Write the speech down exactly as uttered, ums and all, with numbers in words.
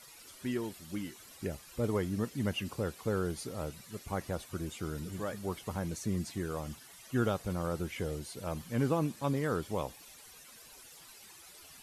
feels weird. Yeah. By the way, you you mentioned Claire. Claire is uh, the podcast producer and right. works behind the scenes here on Geared Up and our other shows, um, and is on, on the air as well.